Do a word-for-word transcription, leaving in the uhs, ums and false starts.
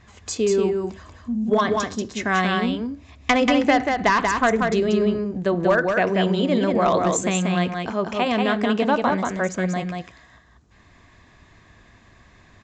to, to want, want to keep, keep trying. trying. And I think, and I think that, that that's, that's part of doing, doing the work, work that we that need in the world, world is saying, like, like okay, okay, I'm not going to give up on this person. person. Like,